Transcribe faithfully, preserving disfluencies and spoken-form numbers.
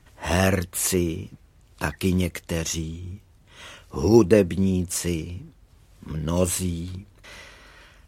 herci taky někteří, hudebníci mnozí.